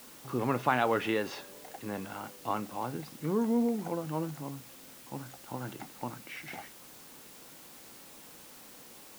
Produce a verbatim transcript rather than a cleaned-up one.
Cool, I'm gonna find out where she is, and then uh, unpause this. Hold on, hold on, hold on, hold on, hold on, dude, hold on. Shh.